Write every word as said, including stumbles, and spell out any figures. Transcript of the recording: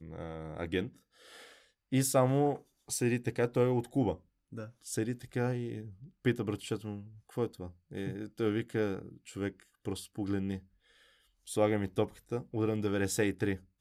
а, агент. И само седи така, той е от Куба. Да. Седи така и пита братовчето му, какво е това? И той вика, човек, просто погледни. Слага ми топката, удрям деветдесет и три.